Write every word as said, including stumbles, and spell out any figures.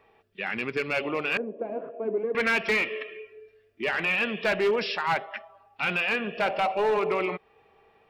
يعني مثل ما يقولون انت اخطب لابنتك، يعني انت بوسعك ان انت تقود